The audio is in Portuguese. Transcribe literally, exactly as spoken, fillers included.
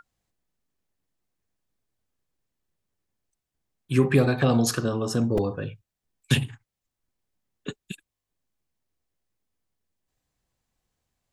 E o pior é que aquela música delas é boa, velho.